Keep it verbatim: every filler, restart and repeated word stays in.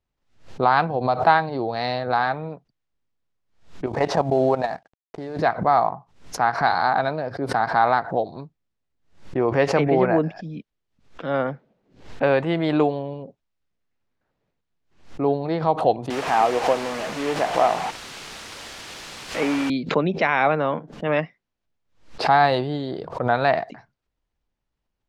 ร้านผมมาตั้งอยู่ไงร้านอยู่เพชรบูรณ์เนี่ยพี่รู้จักเปล่าสาขาอันนั้นเนี่ยคือสาขาหลักผม อยู่เพชรไอ้เพบูชรบูรณ์อ่ะรบูรณ์พี่อ่าเออที่มีลุงลุงที่เขาผมสีขาวอยู่คนหนึ่งอ่ะพี่รู้จักเปล่าไอ้โทนี่จาป่ะน้องใช่ไหมใช่พี่คนนั้นแหละ